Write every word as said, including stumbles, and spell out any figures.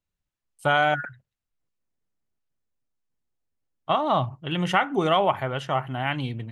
ف اه اللي مش عاجبه يروح يا باشا، احنا يعني